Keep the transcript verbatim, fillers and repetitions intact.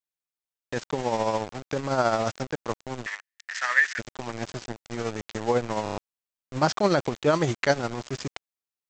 Es como un tema bastante profundo, ¿sabes? Es como en ese sentido de que, bueno, más con la cultura mexicana, no sé si